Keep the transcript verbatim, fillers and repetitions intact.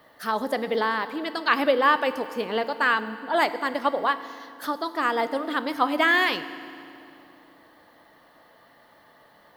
เขาเข้าใจไม่เบลล่าพี่ไม่ต้องการให้เบลล่าไปถกเถียงอะไรก็ตามอะไรก็ตามที่เขาบอกว่าเขาต้องการอะไรต้องทำให้เขาให้ได้